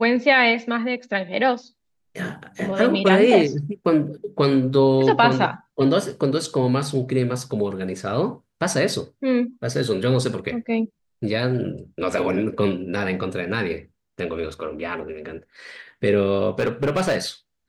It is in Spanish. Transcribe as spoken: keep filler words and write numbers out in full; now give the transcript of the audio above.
frecuencia es más de extranjeros, Ah, eh, como de Algo por ahí, inmigrantes. sí, cuando, Eso cuando, cuando, pasa. cuando, hace- cuando es como más un crimen más como organizado, pasa eso, Mm, pasa eso, yo no sé por qué. ok. Ya no tengo n- con, nada en contra de nadie, tengo amigos colombianos, y me encanta, pero, pero, pero pasa eso.